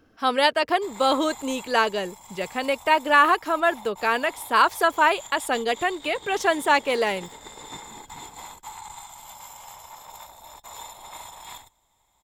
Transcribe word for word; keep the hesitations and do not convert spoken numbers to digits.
हमरा तखन बहुत नीक लागल जखन एकटा ग्राहक हमर दोकानक साफ सफाइ आ सङ्गठन के प्रशंसा कयलनि।